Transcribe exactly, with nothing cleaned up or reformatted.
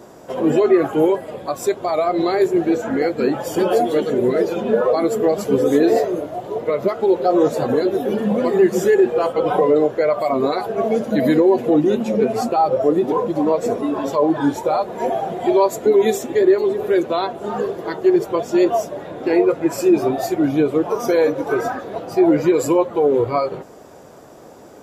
nos orientou a separar mais um investimento aí de cento e cinquenta milhões para os próximos meses, para já colocar no orçamento a terceira etapa do programa Opera Paraná, que virou uma política de Estado, política aqui do nosso de saúde do Estado, e nós com isso queremos enfrentar aqueles pacientes que ainda precisam de cirurgias ortopédicas, cirurgias otorradas.